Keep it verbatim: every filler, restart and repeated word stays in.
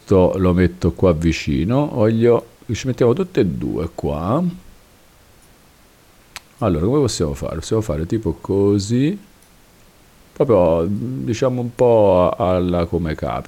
lo metto qua vicino, voglio che ci mettiamo tutte e due qua. Allora, come possiamo fare? Possiamo fare tipo così, proprio diciamo un po' alla come capi.